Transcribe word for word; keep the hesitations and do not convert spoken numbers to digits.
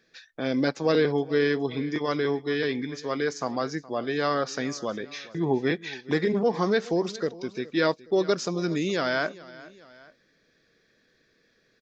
Math वाले हो गए, वो हिंदी वाले हो गए, या इंग्लिश वाले, या सामाजिक वाले, या साइंस वाले भी हो गए। लेकिन वो हमें फोर्स करते थे कि आपको अगर समझ नहीं आया है